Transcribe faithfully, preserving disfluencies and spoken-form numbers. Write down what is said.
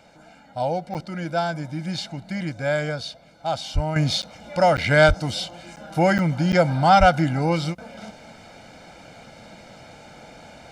a oportunidade de discutir ideias, ações, projetos. Foi um dia maravilhoso.